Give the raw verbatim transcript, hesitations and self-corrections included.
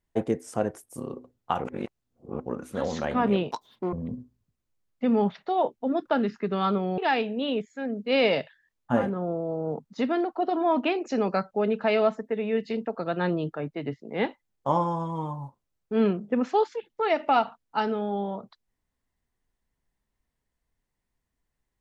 解決されつつあるところですね、オンラインで。確かに。うん。でも、ふと思ったんですけど、あの、海外に住んで、あはい。の、自分の子供を現地の学校に通わせてる友人とかが何人かいてですね。あうん。でもそうすると、やっぱ、あの、